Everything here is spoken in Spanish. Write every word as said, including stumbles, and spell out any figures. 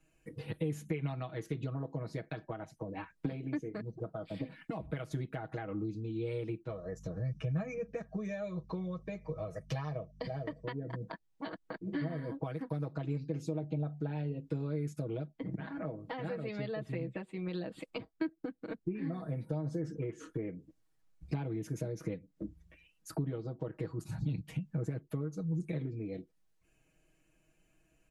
Este, no, no, es que yo no lo conocía tal cual, así como de, ah, playlist de música para cantar. No, pero se ubicaba, claro, Luis Miguel y todo esto, ¿eh? Que nadie te ha cuidado como te... cu- O sea, claro, claro, obviamente. No, cuál- cuando caliente el sol aquí en la playa, todo esto, ¿verdad? Claro, Ah, esa claro, sí me la sé, cien por ciento. esa sí me la sé. Sí, no, entonces, este, claro, y es que sabes que es curioso porque justamente, o sea, toda esa música de Luis Miguel